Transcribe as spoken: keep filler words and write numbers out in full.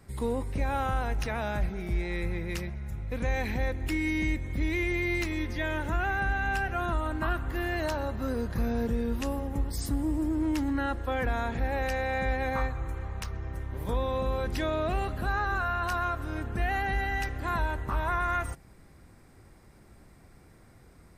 को क्या चाहिए, रहती थी जहाँ रौनक, अब घर वो सूना पड़ा है। वो जो ख्वाब देखा था